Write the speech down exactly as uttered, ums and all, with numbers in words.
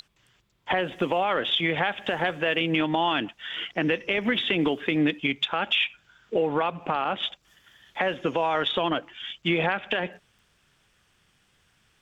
has the virus. You have to have that in your mind, and that every single thing that you touch or rub past has the virus on it. You have to